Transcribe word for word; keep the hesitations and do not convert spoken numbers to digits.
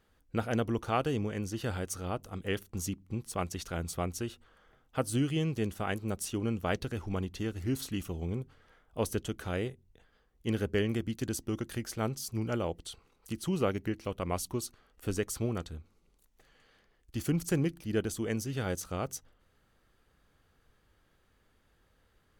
Nach einer Blockade im U N-Sicherheitsrat am elften siebten zweitausenddreiundzwanzig hat Syrien den Vereinten Nationen weitere humanitäre Hilfslieferungen aus der Türkei in Rebellengebiete des Bürgerkriegslands nun erlaubt. Die Zusage gilt laut Damaskus für sechs Monate. Die fünfzehn Mitglieder des U N-Sicherheitsrats